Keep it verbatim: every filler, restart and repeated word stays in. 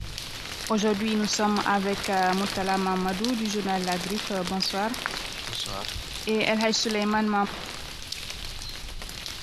Aujourd'hui, nous sommes avec euh, Murtala Mamadou du journal La Griffe. Euh, bonsoir. Bonsoir. Et El Hadj Souleymane Mam.